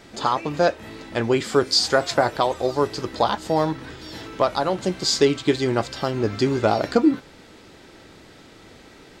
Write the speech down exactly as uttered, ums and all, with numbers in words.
top of it and wait for it to stretch back out over to the platform, but I don't think the stage gives you enough time to do that. I could be